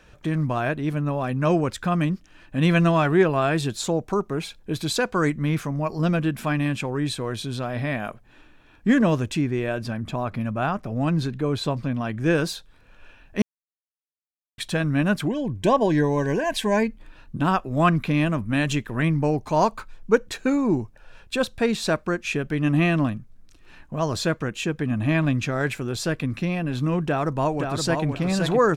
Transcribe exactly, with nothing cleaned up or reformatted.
in by it, even though I know what's coming, and even though I realize its sole purpose is to separate me from what limited financial resources I have. You know the T V ads I'm talking about, the ones that go something like this. In the next ten minutes, we'll double your order. That's right. Not one can of magic rainbow caulk, but two. Just pay separate shipping and handling. Well, the separate shipping and handling charge for the second can is no doubt about what doubt the second about what can the second is worth.